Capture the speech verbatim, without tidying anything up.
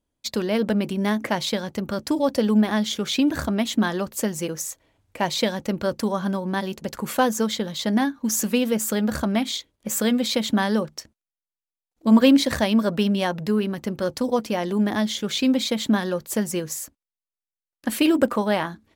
השתולל במדינה כאשר הטמפרטורות עלו מעל שלושים וחמש מעלות צלזיוס, כאשר הטמפרטורה הנורמלית בתקופה זו של השנה הוא סביב עשרים וחמש עד עשרים ושש מעלות. אומרים שחיים רבים יאבדו אם הטמפרטורות יעלו מעל שלושים ושש מעלות צלזיוס. אפילו בקוריאה,